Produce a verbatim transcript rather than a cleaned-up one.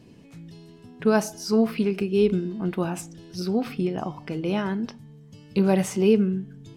Du hast so viel gegeben und du hast so viel auch gelernt über das Leben,